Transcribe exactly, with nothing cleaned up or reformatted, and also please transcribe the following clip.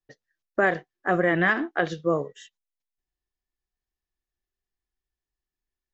per a berenar els bous.